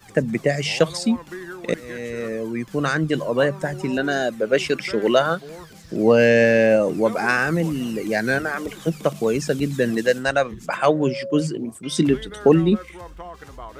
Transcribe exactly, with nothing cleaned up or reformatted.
المكتب بتاعي الشخصي، آه، ويكون عندي القضايا بتاعتي اللي انا بباشر شغلها، و... وابقى عامل يعني انا عامل خطة كويسة جدا لده، ان انا بحوش جزء من الفلوس اللي بتدخل لي